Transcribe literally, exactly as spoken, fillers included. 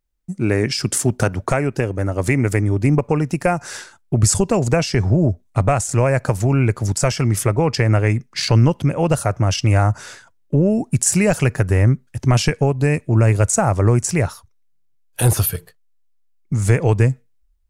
לשותפות הדוקה יותר בין ערבים לבין יהודים בפוליטיקה, ובזכות העובדה שהוא, עבאס, לא היה כבול לקבוצה של מפלגות שהן הרי שונות מאוד אחת מהשנייה, הוא הצליח לקדם את מה שעוד אולי רצה, אבל לא הצליח. אין ספק. ועוד?